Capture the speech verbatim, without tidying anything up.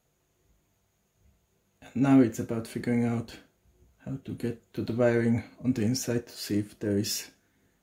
And now it's about figuring out how to get to the wiring on the inside to see if there is